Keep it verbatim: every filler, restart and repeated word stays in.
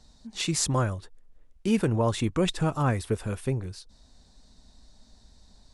She smiled, even while she brushed her eyes with her fingers.